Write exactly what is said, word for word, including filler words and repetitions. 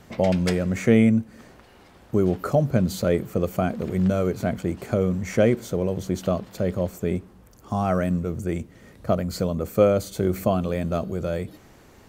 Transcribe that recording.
on the machine. We will compensate for the fact that we know it's actually cone shaped, so we'll obviously start to take off the higher end of the cutting cylinder first to finally end up with a